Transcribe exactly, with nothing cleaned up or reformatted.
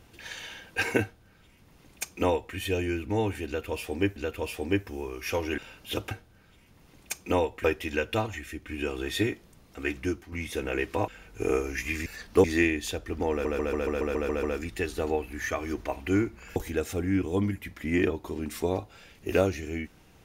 Non, plus sérieusement, je viens de la transformer, de la transformer pour euh, changer ça. Non, plus été de la tarte, j'ai fait plusieurs essais. Avec deux poulies, ça n'allait pas. Euh, je divisais simplement la, la, la, la, la, la, la, la vitesse d'avance du chariot par deux. Donc il a fallu remultiplier encore une fois. Et là, j'ai réussi.